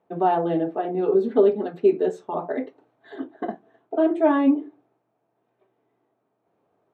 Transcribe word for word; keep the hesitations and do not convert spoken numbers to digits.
the violin if I knew it was really going to be this hard. But I'm trying.